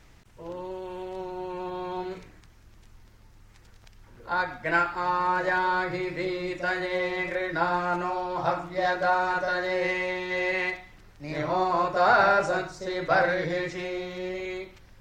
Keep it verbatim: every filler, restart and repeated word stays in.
अग्नायाहि धीतये गृणानो हव्यदातये निहोता सत्सि बर्हिषि